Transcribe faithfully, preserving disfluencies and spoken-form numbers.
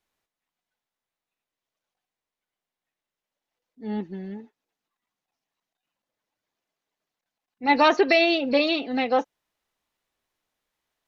Uhum. Um negócio bem, bem, um negócio